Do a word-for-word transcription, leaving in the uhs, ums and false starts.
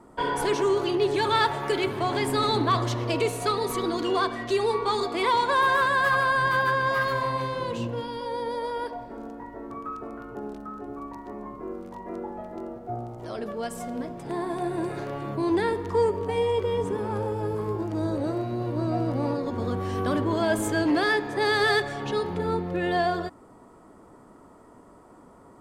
Ce jour, il n'y aura que des forêts en marche et du sang sur nos doigts qui ont porté l'orage. Dans le bois ce matin, on a coupé des arbres. Dans le bois ce matin, j'entends pleurer.